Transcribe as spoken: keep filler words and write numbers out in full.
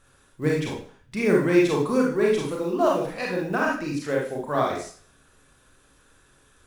Rachel, dear Rachel, good Rachel, for the love of heaven, not these dreadful cries.